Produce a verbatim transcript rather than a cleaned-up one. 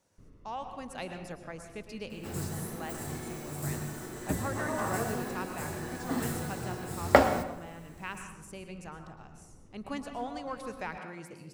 All Quince items are priced fifty to eighty percent less than similar brands. By partnering directly with top factories, Quince cuts out the cost of the middleman and passes the savings on to us. And Quince only works with factories that use